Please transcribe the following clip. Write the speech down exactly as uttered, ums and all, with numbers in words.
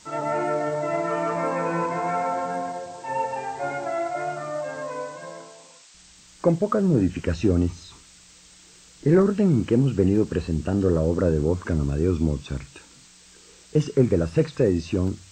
Con pocas modificaciones, el orden en que hemos venido presentando la obra de Wolfgang Amadeus Mozart es el de la sexta edición